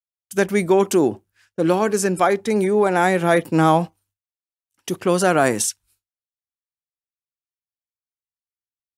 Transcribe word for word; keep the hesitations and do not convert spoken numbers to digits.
that we go to. The Lord is inviting you and I right now to close our eyes